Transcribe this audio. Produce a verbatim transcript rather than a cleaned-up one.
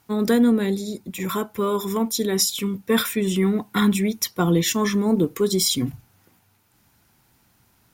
D'anomalie du rapport ventilation-perfusion induite par les changements de position.